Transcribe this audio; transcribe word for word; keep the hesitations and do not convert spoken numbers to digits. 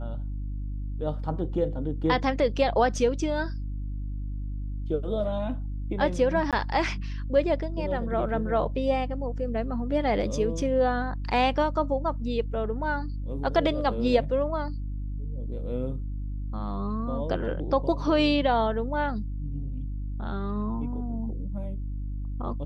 À, được, Thám Tử Kiên, Thám Tử Kiên. À, Thám Tử Kiên. Ủa, chiếu chưa? Chiếu rồi mà. Ờ, chiếu rồi hả? Ê, bữa giờ cứ nghe rầm rộ rầm rộ pê a cái bộ phim đấy mà không biết là đã chiếu chưa. À, có có Vũ Ngọc Diệp rồi đúng không? Ờ, có Đinh Ngọc Diệp rồi đúng không? Ừ. Ờ, Tô Quốc Huy rồi đúng không? Ờ. Cũng hay.